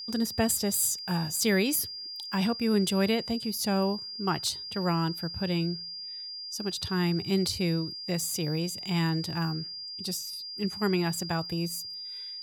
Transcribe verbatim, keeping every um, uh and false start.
An asbestos uh, series. I hope you enjoyed it. Thank you so much to Ron for putting so much time into this series and um, just informing us about these